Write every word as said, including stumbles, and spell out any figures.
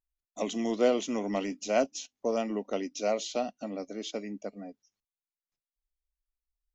Els models normalitzats poden localitzar-se en l'adreça d'Internet.